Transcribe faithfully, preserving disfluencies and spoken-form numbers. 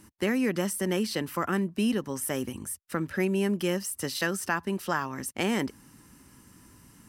They're your destination for unbeatable savings, from premium gifts to show-stopping flowers and